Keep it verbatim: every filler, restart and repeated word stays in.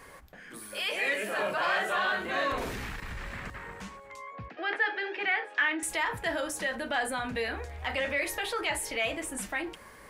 It's the Buzz on Boom! What's up, Boom Cadets? I'm Steph, the host of the Buzz on Boom. I've got a very special guest today. This is Frank.